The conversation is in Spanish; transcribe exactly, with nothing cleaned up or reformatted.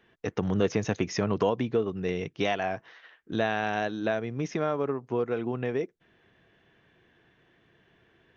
estos mundos de ciencia ficción utópicos donde queda la, la, la mismísima por, por algún evento.